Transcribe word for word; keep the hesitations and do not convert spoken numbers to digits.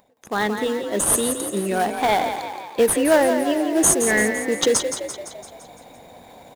planting a seed in your head. If you are a new listener who just